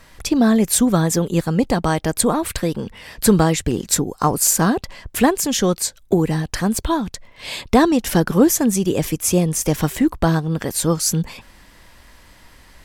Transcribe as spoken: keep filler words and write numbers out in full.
Optimale Zuweisung ihrer Mitarbeiter zu Aufträgen, zum Beispiel zu Aussaat, Pflanzenschutz oder Transport. Damit vergrößern sie die Effizienz der verfügbaren Ressourcen